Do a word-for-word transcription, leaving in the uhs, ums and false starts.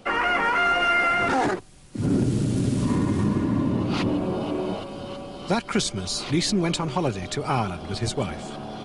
That Christmas, Leeson went on holiday to Ireland with his wife.